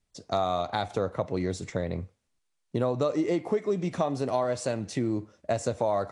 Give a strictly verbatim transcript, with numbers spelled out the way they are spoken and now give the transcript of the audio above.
uh, after a couple years of training. You know, the, it quickly becomes an R S M to S F R